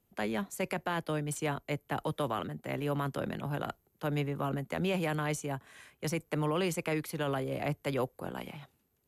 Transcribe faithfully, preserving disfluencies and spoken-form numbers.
valmentajia, sekä päätoimisia että otovalmentajia, eli oman toimen ohella toimivia valmentajia, miehiä ja naisia. Ja sitten mulla oli sekä yksilölajeja että joukkuelajeja.